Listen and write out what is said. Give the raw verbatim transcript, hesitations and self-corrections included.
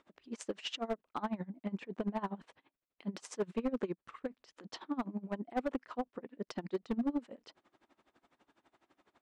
A piece of sharp iron entered the mouth and severely pricked the tongue whenever the culprit attempted to move it.